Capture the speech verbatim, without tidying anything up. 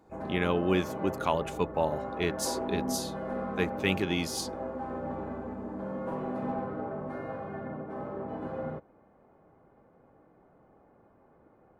you know, with, with college football. It's, it's, they think of these